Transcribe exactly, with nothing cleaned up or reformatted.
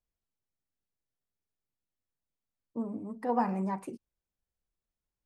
Ừ, cơ bản là nhạc thị